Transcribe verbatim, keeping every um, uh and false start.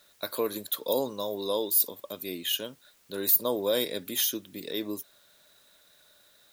According to all known laws of aviation, there is no way a bee should be able